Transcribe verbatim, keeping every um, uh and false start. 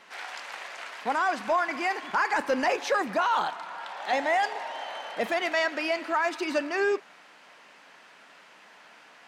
When I was born again, I got the nature of God. Amen? If any man be in Christ, he's a new